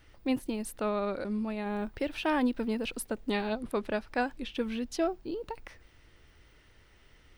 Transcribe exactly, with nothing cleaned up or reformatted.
Więc nie jest to moja pierwsza, ani pewnie też ostatnia poprawka jeszcze w życiu i tak.